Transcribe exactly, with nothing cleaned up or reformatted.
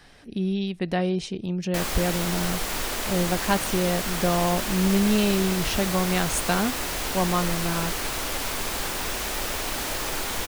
i wydaje się im, że jak pojadą na wakacje do mniejszego miasta, łamane na